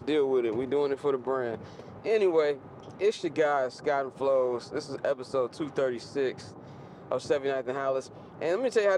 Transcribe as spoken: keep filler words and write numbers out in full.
Deal with it. We doing it for the brand. Anyway, it's your guy, Scott and Flows. This is episode two thirty-six of seventy-ninth and Hollis. And let me tell you how